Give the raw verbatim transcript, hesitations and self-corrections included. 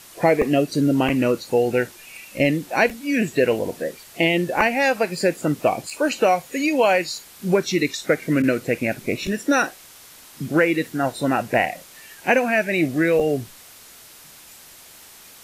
private notes in the My Notes folder, and I've used it a little bit. And I have, like I said, some thoughts. First off, the U I is what you'd expect from a note-taking application. It's not great, it's also not bad. I don't have any real